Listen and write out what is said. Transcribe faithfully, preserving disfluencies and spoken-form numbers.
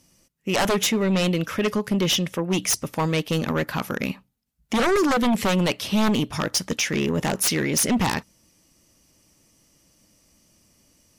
The other two remained in critical condition for weeks before making a recovery. The only living thing that can eat parts of the tree without serious impact